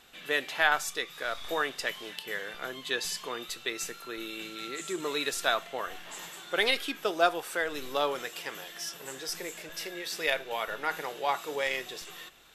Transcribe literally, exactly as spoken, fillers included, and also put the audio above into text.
fantastic uh, pouring technique here. I'm just going to basically do Melita style pouring. But I'm going to keep the level fairly low in the Chemex, and I'm just going to continuously add water. I'm not going to walk away and just